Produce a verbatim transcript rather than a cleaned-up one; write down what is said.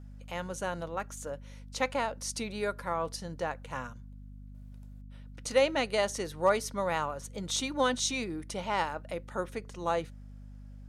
Amazon Alexa, check out studio carlton dot com. Today my guest is Royce Morales, and she wants you to have a perfect life.